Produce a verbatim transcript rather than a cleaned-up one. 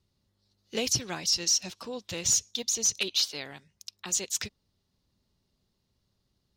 Later writers have called this Gibbs's H-theorem, as its